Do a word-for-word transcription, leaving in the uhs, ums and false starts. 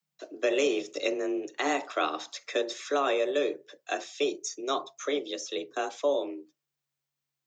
believed in an aircraft could fly a loop, a feat not previously performed.